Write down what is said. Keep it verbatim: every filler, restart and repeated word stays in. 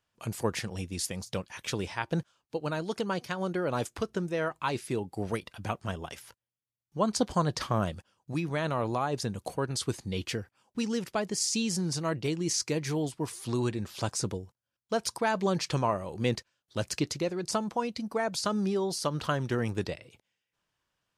Unfortunately, these things don't actually happen, but when I look at my calendar and I've put them there, I feel great about my life. Once upon a time, we ran our lives in accordance with nature. We lived by the seasons and our daily schedules were fluid and flexible. Let's grab lunch tomorrow meant let's get together at some point and grab some meals sometime during the day.